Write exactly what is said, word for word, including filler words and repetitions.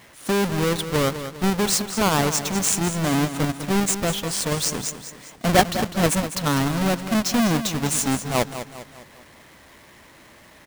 Third year's work, we were surprised to receive money from three special sources, and up to the present time we have continued to receive help.